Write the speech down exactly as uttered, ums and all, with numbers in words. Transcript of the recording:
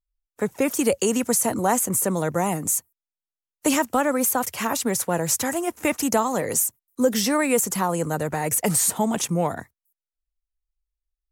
for fifty to eighty percent less than similar brands. They have buttery soft cashmere sweaters starting at fifty dollars, luxurious Italian leather bags, and so much more.